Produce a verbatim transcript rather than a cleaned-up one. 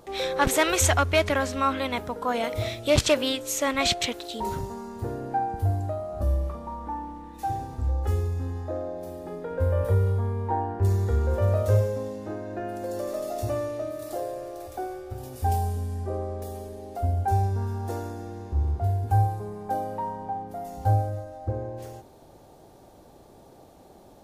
A v zemi se opět rozmohly nepokoje, ještě více než předtím.